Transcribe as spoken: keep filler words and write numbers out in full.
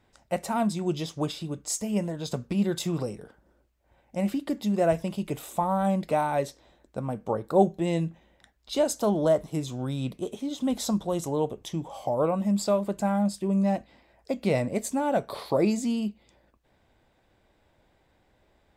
At times, you would just wish he would stay in there just a beat or two later. And if he could do that, I think he could find guys that might break open just to let his read. He just makes some plays a little bit too hard on himself at times doing that. Again, it's not a crazy